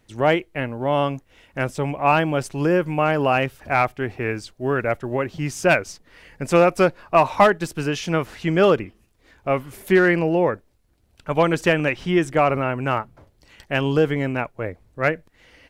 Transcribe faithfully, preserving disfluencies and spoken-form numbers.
right and wrong, and so I must live my life after his word, after what he says. And so that's a, a heart disposition of humility, of fearing the Lord, of understanding that he is God and I'm not, and living in that way, right?